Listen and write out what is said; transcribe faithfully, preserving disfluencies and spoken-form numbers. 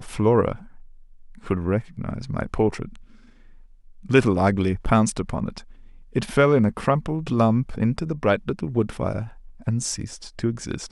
Flora could recognize my portrait. Little Ugly pounced upon it. It fell in a crumpled lump into the bright little wood fire and ceased to exist.